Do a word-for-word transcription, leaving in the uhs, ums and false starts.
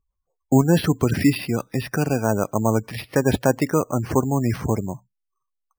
Una superfície és carregada amb electricitat estàtica en forma uniforme.